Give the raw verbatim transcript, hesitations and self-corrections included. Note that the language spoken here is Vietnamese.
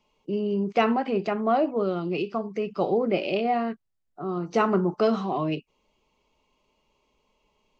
Ừm, Trâm á thì Trâm mới vừa nghỉ công ty cũ để ờ, cho mình một cơ hội.